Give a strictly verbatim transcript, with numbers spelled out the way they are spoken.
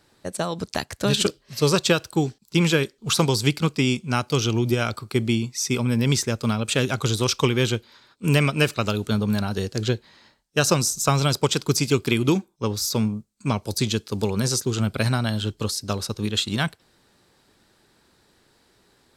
alebo takto. Čo, zo začiatku, tým, že už som bol zvyknutý na to, že ľudia ako keby si o mne nemyslia to najlepšie, akože zo školy vie, že ne, nevkladali úplne do mňa nádeje, takže ja som samozrejme z počiatku cítil krivdu, lebo som mal pocit, že to bolo nezaslúžené, prehnané, že proste dalo sa to vyriešiť inak.